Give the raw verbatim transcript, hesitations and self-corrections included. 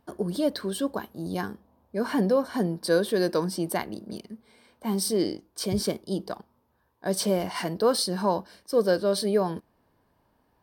午夜图书馆一样，有很多很哲学的东西在里面，但是浅显易懂，而且很多时候作者都是用